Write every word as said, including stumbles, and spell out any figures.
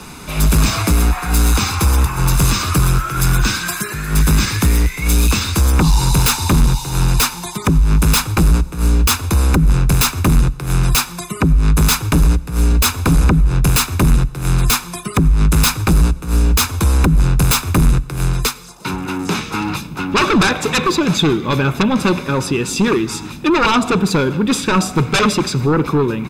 Episode two of our Thermaltake L C S series. In the last episode, we discussed the basics of water cooling,